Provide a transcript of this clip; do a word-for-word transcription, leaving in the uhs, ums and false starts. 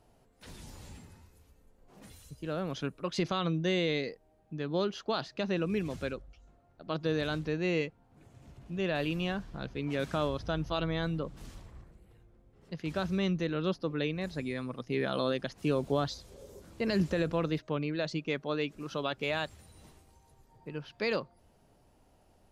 Aquí lo vemos, el proxy farm de, de Bolt Squash, que hace lo mismo, pero la parte delante de, de la línea. Al fin y al cabo están farmeando eficazmente los dos top laners. Aquí vemos, recibe algo de castigo Quas. Tiene el teleport disponible, así que puede incluso vaquear. Pero espero